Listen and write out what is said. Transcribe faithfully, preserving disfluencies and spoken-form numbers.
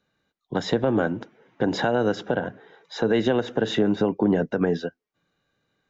La seva amant, cansada d'esperar, cedeix a les pressions del cunyat de mesa.